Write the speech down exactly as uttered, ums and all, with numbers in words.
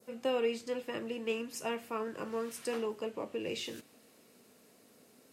of the original family names are found amongst the local population.